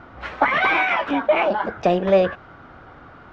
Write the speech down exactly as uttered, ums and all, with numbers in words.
ว้าวตกใจเลย